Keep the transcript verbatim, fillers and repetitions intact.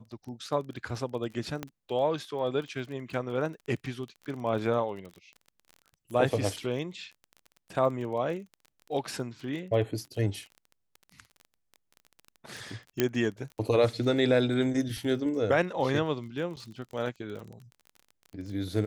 kurgusal bir kasabada geçen doğaüstü olayları çözme imkanı veren epizodik bir macera oyunudur. Life is Strange, Tell Me Why, Oxenfree. Life is Strange. yedi yedi. Fotoğrafçıdan ilerlerim diye düşünüyordum da. Ben oynamadım biliyor musun? Çok merak ediyorum onu. Biz yüzüne